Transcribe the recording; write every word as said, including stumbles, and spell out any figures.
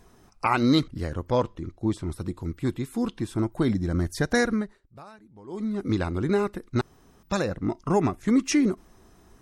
anni. Gli aeroporti in cui sono stati compiuti i furti sono quelli di Lamezia Terme, Bari, Bologna, Milano Linate, Palermo, Roma Fiumicino